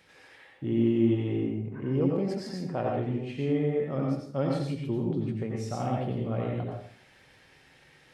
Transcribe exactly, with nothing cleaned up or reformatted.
E, e eu penso assim, cara, que a gente, antes, antes de tudo, de pensar em quem vai